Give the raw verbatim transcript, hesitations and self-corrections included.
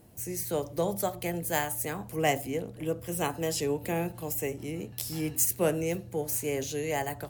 sur d'autres organisations pour la ville. Là, présentement, j'ai aucun conseiller qui est disponible pour siéger à la